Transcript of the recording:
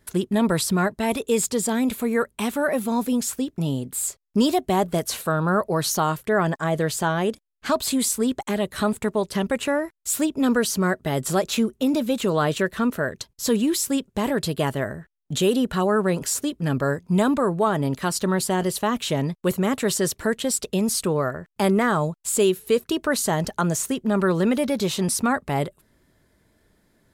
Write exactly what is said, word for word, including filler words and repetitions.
Sleep Number Smart Bed is designed for your ever-evolving sleep needs. Need a bed that's firmer or softer on either side? Helps you sleep at a comfortable temperature? Sleep Number Smart Beds let you individualize your comfort, so you sleep better together. J D Power ranks Sleep Number number one in customer satisfaction with mattresses purchased in-store. And now, save fifty percent on the Sleep Number Limited Edition Smart Bed